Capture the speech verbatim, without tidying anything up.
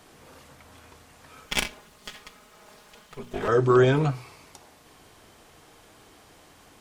Put the arbor in.